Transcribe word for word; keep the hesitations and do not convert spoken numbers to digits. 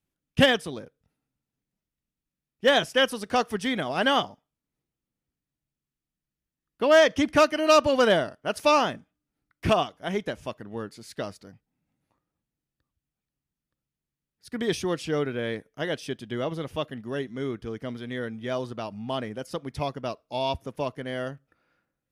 Cancel it. Yeah, Stenzel's a cuck for Gino. I know. Go ahead. Keep cucking it up over there. That's fine. Cuck. I hate that fucking word. It's disgusting. It's going to be a short show today. I got shit to do. I was in a fucking great mood till he comes in here and yells about money. That's something we talk about off the fucking air.